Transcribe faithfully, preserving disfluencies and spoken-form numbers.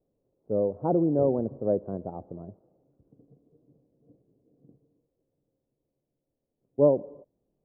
So how do we know when it's the right time to optimize? Well,